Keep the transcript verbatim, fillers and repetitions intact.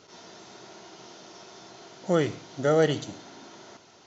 Ой, говорите.